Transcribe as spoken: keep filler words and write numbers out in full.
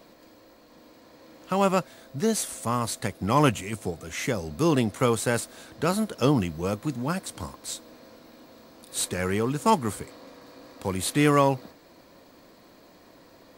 However, this fast technology for the shell building process doesn't only work with wax parts. Stereolithography, polystyrol,